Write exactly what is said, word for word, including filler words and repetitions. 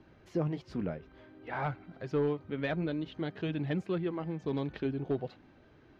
Ist ja auch nicht zu leicht. Ja, also wir werden dann nicht mehr Grill den Hensler hier machen, sondern Grill den Robert.